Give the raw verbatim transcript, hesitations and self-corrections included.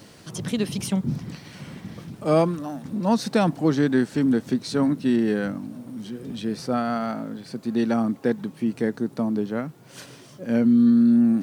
parti pris de fiction. euh, non, non, c'était un projet de film de fiction qui... Euh, j'ai, j'ai, ça, j'ai cette idée-là en tête depuis quelques temps déjà. Euh,